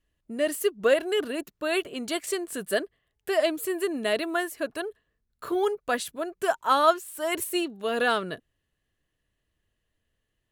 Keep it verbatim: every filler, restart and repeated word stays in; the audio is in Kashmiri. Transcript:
نرسہِ بٔرۍ نہٕ رٕتۍ پٲٹھۍ انجكشن سٕژن تہٕ أمۍ سٕنزِ نرِ منٛزٕ ہیوٚتن خوٗن پشپُن تہٕ آو سٲرِسٕے وہراونہٕ۔